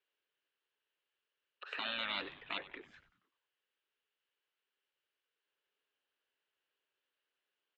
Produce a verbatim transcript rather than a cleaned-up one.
خلي بالك، ركز.